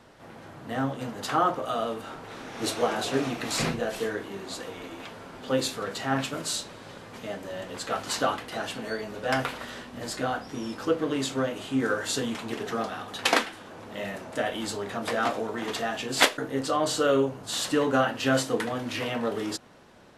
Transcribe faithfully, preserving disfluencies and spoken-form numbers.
Now in the top of this blaster you can see that there is a place for attachments, and then it's got the stock attachment area in the back, and it's got the clip release right here so you can get the drum out. And that easily comes out or reattaches. It's also still got just the one jam release.